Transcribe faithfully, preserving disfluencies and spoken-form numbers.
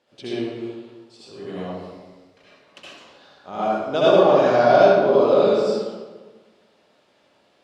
two, so here we go. Uh, another one I had was